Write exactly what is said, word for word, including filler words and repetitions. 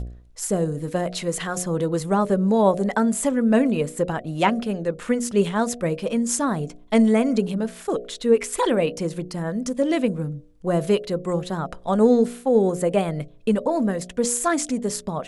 So the virtuous householder was rather more than unceremonious about yanking the princely housebreaker inside and lending him a foot to accelerate his return to the living room, where Victor brought up on all fours again in almost precisely the spot